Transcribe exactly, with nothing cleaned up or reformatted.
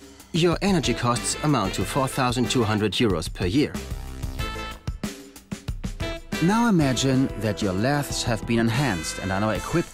Your energy costs amount to four thousand two hundred euros per year. Now imagine that your lathes have been enhanced and are now equipped